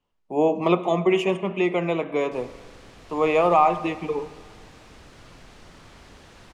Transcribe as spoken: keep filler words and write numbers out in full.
वो मतलब कॉम्पिटिशन्स में प्ले करने लग गए थे। तो वही है, और आज देख लो।